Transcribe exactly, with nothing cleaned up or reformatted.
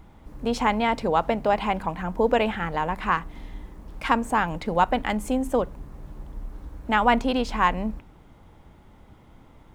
ดิฉันเนี่ยถือว่าเป็นตัวแทนของทางผู้บริหารแล้วล่ะค่ะคำสั่งถือว่าเป็นอันสิ้นสุดณวันที่ดิฉัน